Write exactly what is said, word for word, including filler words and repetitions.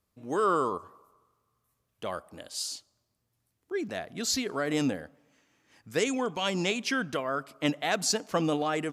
were darkness. Read that. You'll see it right in there. They were by nature dark and absent from the light of